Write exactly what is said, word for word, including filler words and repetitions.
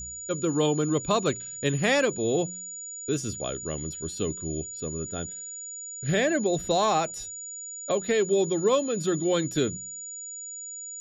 of the Roman Republic. And Hannibal, this is why Romans were so cool some of the time. Hannibal thought, okay, well, the Romans are going to